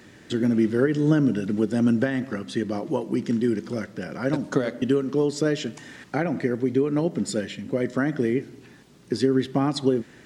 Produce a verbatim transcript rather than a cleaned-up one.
They're going to be very limited with them in bankruptcy about what we can do to collect that. I don't care if you do it in closed session. I don't care if we do it in open session. Quite frankly, it's irresponsible.